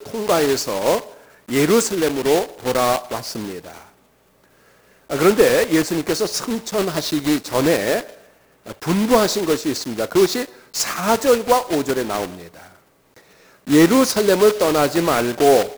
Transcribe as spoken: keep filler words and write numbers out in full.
통과해서 예루살렘으로 돌아왔습니다. 그런데 예수님께서 승천하시기 전에 분부하신 것이 있습니다. 그것이 사 절과 오 절에 나옵니다. 예루살렘을 떠나지 말고